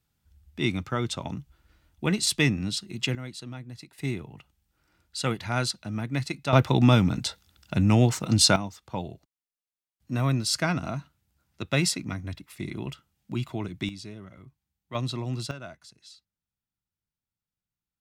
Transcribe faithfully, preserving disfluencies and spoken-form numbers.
being a proton, when it spins, it generates a magnetic field. So it has a magnetic dipole moment, a north and south pole. Now in the scanner, the basic magnetic field, we call it B zero, runs along the z-axis.